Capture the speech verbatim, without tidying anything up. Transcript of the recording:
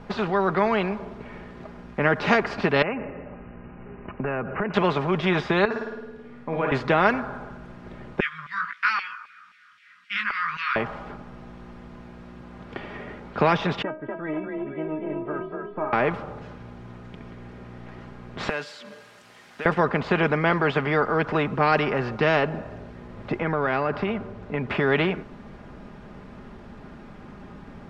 This is where we're going in our text today. The principles of who Jesus is and what he's done, they would work out in our life. Colossians chapter three, beginning in verse five, says, "Therefore consider the members of your earthly body as dead to immorality, impurity,